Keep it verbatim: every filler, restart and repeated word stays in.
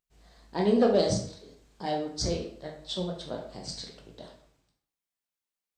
And in the West, I would say that so much work has still to be done.